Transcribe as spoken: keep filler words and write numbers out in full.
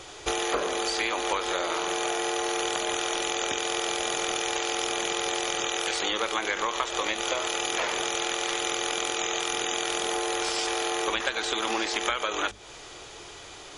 Sì, un po' già. El señor Berlanga Rojas comenta comenta que el seguro municipal va de una